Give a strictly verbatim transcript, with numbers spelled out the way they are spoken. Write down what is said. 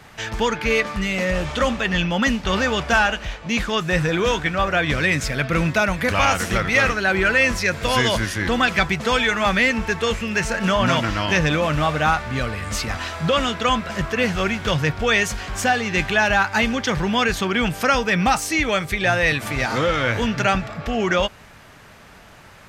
Porque eh, Trump en el momento de votar dijo desde luego que no habrá violencia. Le preguntaron, ¿qué claro, pasa? Claro, pierde claro. la violencia, todo, sí, sí, sí. toma el Capitolio nuevamente, todo es un desastre. No, no, no, no, no, desde luego no habrá violencia. Donald Trump, tres doritos después, sale y declara, hay muchos rumores sobre un fraude masivo en Filadelfia. Eh. Un Trump puro.